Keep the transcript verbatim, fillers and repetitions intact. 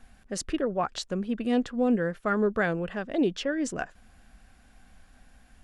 As Peter watched them, he began to wonder if Farmer Brown would have any cherries left.